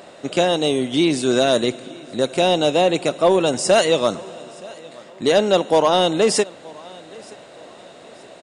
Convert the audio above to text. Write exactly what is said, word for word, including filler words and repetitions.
إن كان يجيز ذلك لكان ذلك قولا سائغا، لأن القرآن ليس